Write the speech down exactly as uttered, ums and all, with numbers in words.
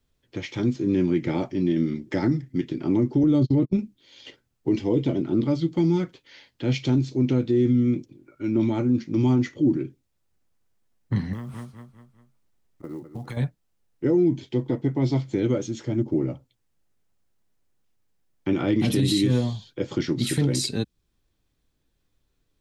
Da stand es in dem Regal, in dem Gang mit den anderen Cola-Sorten. Und heute ein anderer Supermarkt, da stand es unter dem äh, normalen, normalen Sprudel. Mhm. Also, Okay. ja gut, Doktor Pepper sagt selber, es ist keine Cola. Ein Also ich, äh, eigenständiges ich finde, Erfrischungsgetränk.